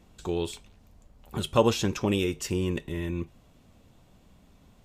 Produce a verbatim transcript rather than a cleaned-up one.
schools. It was published in twenty eighteen in